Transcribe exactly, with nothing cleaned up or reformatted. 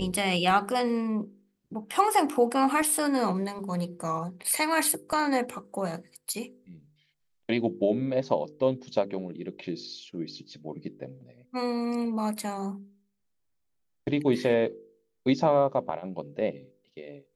이제 약은 뭐 평생 복용할 수는 없는 거니까 생활 습관을 바꿔야겠지. 음. 그리고 몸에서 어떤 부작용을 일으킬 수 있을지 모르기 때문에. 음, 맞아. 그리고 이제 의사가 말한 건데 이게